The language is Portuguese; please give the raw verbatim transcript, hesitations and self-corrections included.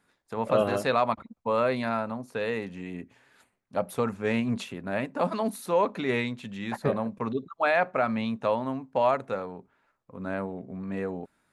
Se eu vou fazer, sei Aham. lá, uma campanha, não sei, de absorvente, né? Então eu não sou cliente disso, eu não, o produto não é para mim, então não importa o, o, né, o, o meu.